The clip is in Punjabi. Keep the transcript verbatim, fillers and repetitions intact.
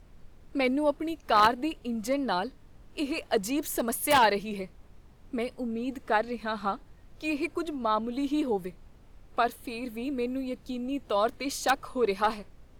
ਮੈਨੂੰ ਆਪਣੀ ਕਾਰ ਦੇ ਇੰਜਣ ਨਾਲ ਇਹ ਅਜੀਬ ਸਮੱਸਿਆ ਆ ਰਹੀ ਹੈ। ਮੈਂ ਉਮੀਦ ਕਰ ਰਿਹਾ ਹਾਂ ਕੀ ਇਹ ਕੁੱਝ ਮਾਮੂਲੀ ਹੀ ਹੋਵੇ, ਪਰ ਫਿਰ ਵੀ ਮੈਨੂੰ ਯਕੀਨੀ ਤੌਰ 'ਤੇ ਸ਼ੱਕ ਹੋ ਰਿਹਾ ਹੈ।